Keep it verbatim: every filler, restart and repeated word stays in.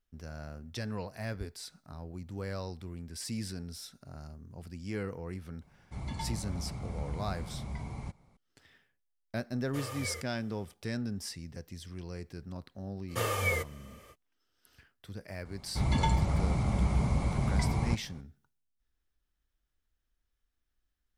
the general habit how we dwell during the seasons um, of the year, or even seasons of our lives. And, and there is this kind of tendency that is related not only um, to the habits, but to the procrastination.